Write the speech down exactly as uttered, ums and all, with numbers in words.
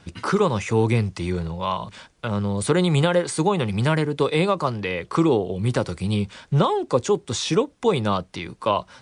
黒の表現っていうのが、あの、それに見慣れる、すごいのに見慣れると映画館で黒を見た時に、なんかちょっと白っぽいなっていうか、